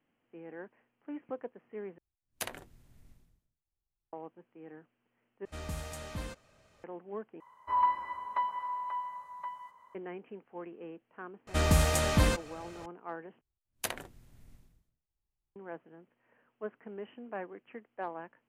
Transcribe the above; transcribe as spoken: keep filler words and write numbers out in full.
Theater, please look at the series of all of the theater. This is titled Working. In nineteen forty-eight, Thomas Anderson, a well-known artist in residence, was commissioned by Richard Belloc